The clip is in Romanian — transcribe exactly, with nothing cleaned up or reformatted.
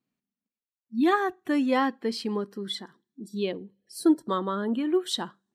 Iată, iată și mătușa, eu sunt mama Anghelușa.